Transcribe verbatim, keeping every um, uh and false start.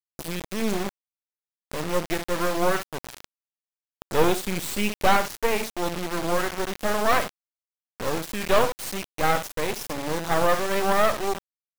you do, then you'll get the reward. Those who seek God's face will be rewarded with eternal life. Those who don't seek God's face and live however they want will